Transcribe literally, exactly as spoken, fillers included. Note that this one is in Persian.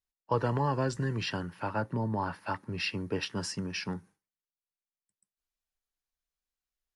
آدما عوض نمیشن، فقط ما موفق میشیم بشناسیمشون.